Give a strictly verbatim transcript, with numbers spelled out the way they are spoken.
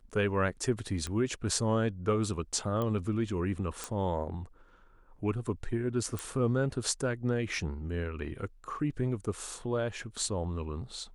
They were activities which, beside those of a town, a village, or even a farm, would have appeared as the ferment of stagnation merely, a creeping of the flesh of somnolence.